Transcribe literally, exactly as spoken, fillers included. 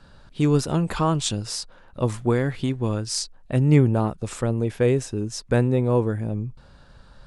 He was unconscious of where he was, and knew not the friendly faces bending over him.